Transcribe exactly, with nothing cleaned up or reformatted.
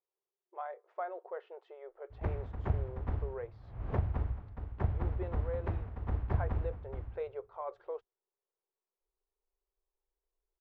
My final question to you pertains to the race. You've been really tight-lipped and you've played your cards close